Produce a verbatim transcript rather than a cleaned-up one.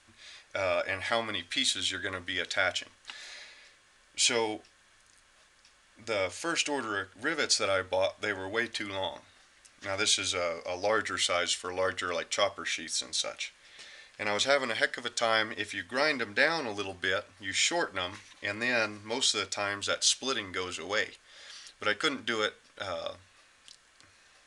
uh, and how many pieces you're going to be attaching. So the first order of rivets that I bought, they were way too long. Now this is a, a larger size for larger like chopper sheaths and such. And I was having a heck of a time. If you grind them down a little bit, you shorten them, and then most of the times that splitting goes away. But I couldn't do it uh,